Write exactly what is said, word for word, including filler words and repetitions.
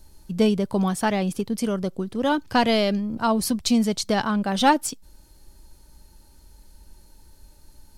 idei de comasare a instituțiilor de cultură, care au sub cincizeci de angajați.